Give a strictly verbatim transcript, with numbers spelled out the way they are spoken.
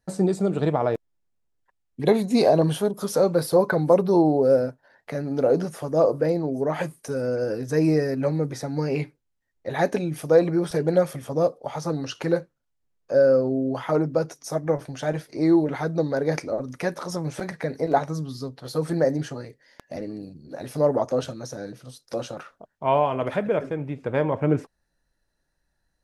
حاسس ان الاسم ده مش غريب عليا. جرافيتي انا مش فاكر القصه قوي، بس هو كان برضو آه، كان رائدة فضاء باين، وراحت آه، زي اللي هم بيسموها ايه، الحاجات الفضائية اللي بيبقوا سايبينها في الفضاء، وحصل مشكلة آه، وحاولت بقى تتصرف ومش عارف ايه، ولحد ما رجعت الارض. كانت قصة مش فاكر كان ايه الاحداث بالظبط، بس هو فيلم قديم شوية، يعني من ألفين وأربعتاشر مثلا ألفين وستاشر. اه انا بحب الافلام دي، انت فاهم، افلام